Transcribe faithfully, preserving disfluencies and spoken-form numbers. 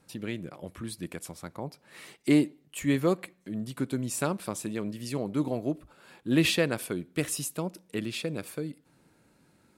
hybride en plus des quatre cent cinquante. Et tu évoques une dichotomie simple, enfin, c'est-à-dire une division en deux grands groupes, les chaînes à feuilles persistantes et les chaînes à feuilles